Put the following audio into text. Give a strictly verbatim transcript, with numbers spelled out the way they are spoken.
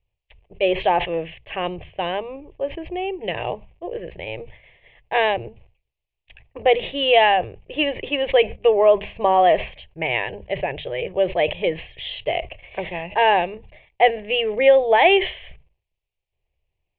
based off of Tom Thumb was his name? No. What was his name? Um, but he um, he was he was like the world's smallest man, essentially, was like his shtick. Okay. Um, and the real life